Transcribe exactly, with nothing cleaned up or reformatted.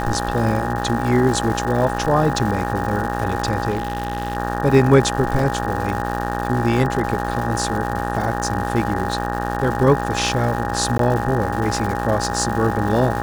his plan to ears which Ralph tried to make alert and attentive, but in which perpetually, through the intricate concert of facts and figures, there broke the shout of a small boy racing across a suburban lawn.